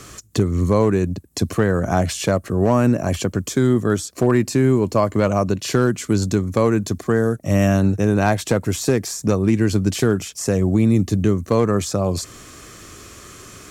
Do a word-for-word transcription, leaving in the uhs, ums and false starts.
devoted to prayer. Acts chapter one, Acts chapter two, verse forty-two, we'll talk about how the church was devoted to prayer. And then in Acts chapter six, the leaders of the church say we need to devote ourselves